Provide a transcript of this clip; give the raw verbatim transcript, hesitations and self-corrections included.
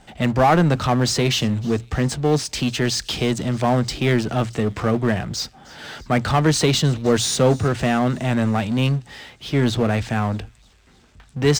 and broaden the conversation with principals, teachers, kids, and volunteers of their programs. My conversations were so profound and enlightening. Here's what I found. This